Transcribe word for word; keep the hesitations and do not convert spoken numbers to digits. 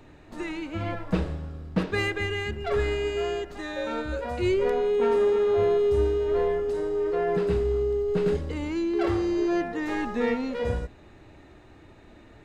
Baby, didn't we do E?